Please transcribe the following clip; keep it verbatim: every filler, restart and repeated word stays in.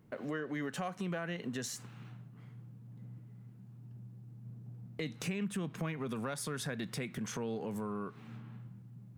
We're, we were talking about it and just... It came to a point where the wrestlers had to take control over